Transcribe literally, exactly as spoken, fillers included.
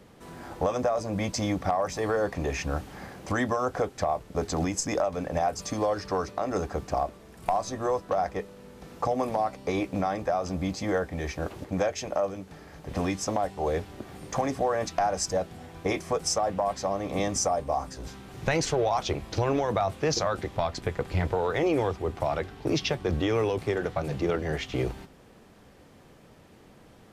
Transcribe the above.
eleven thousand B T U power saver air conditioner, three burner cooktop that deletes the oven and adds two large drawers under the cooktop, Aussie growth bracket, Coleman Mach eight nine thousand B T U air conditioner, convection oven that deletes the microwave, twenty-four inch add-a-step, eight foot side box awning and side boxes. Thanks for watching. To learn more about this Arctic Fox pickup camper or any Northwood product, please check the dealer locator to find the dealer nearest you.